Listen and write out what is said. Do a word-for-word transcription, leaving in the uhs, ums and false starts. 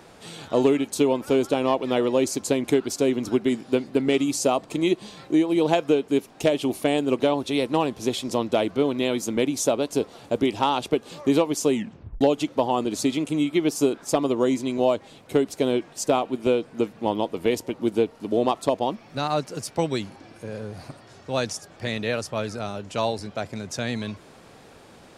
alluded to on Thursday night when they released it, seeing Cooper Stevens would be the, the Medi sub. Can you, you'll have the, the casual fan that'll go, oh, gee, he had nineteen possessions on debut and now he's the Medi sub. That's a, a bit harsh, but there's obviously logic behind the decision. Can you give us the, some of the reasoning why Coop's going to start with the, the, well, not the vest, but with the, the warm-up top on? No, it's probably uh, the way it's panned out, I suppose. Uh, Joel's back in the team and